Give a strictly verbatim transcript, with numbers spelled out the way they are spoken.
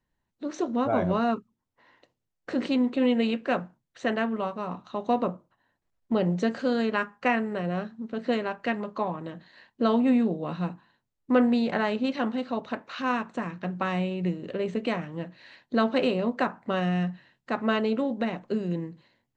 รู้สึกว่าใช่ครับแบบว่าคือคินคิวนีรีฟกับแซนดราบูลล็อกอ่ะเขาก็แบบเหมือนจะเคยรักกันน่ะนะมันเคยรักกันมาก่อนน่ะแล้วอยู่ๆอะค่ะมันมีอะไรที่ทำให้เขาพัดพรากจากกันไปหรืออะไรสักอย่างอะแล้วพระเอกต้องกลับมากลับมาในรูปแบบอื่น